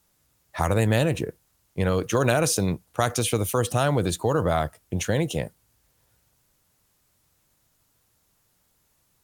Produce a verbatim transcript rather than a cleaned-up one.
How do they manage it? You know, Jordan Addison practiced for the first time with his quarterback in training camp.